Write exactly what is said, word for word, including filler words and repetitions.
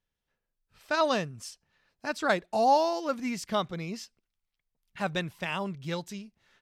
Felons. That's right. All of these companies have been found guilty